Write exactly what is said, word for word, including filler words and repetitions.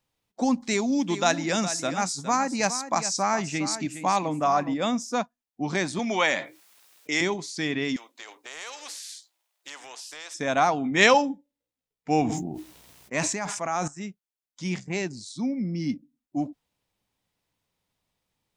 conteúdo da aliança, nas várias passagens que falam da aliança, o resumo é: eu serei o teu Deus e você será o meu povo. Essa é a frase que resume o